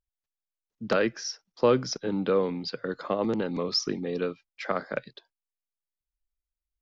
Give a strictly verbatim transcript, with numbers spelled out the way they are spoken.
Dikes, plugs and domes are common and mostly made of trachyte.